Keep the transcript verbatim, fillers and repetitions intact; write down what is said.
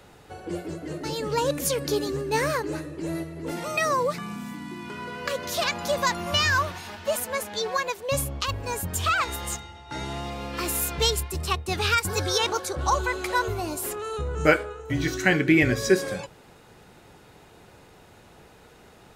My legs are getting numb. No! I can't give up now! This must be one of Miss Etna's tests! A space detective has to be able to overcome this. But you're just trying to be an assistant.